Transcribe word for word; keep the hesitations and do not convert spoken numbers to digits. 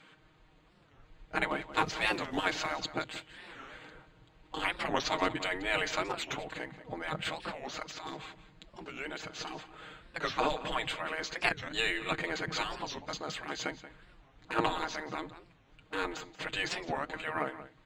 Anyway, that's the end of my sales pitch. I promise I won't be doing nearly so much talking on the actual course itself, on the unit itself, because the whole point really is to get you looking at examples of business writing, analysing them, and producing work of your own.